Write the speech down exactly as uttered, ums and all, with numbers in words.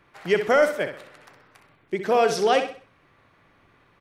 You're perfect. Because like